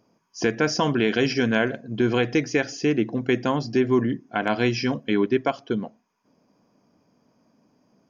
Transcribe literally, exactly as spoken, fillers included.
Cette assemblée régionale devrait exercer les compétences dévolues à la région et au département.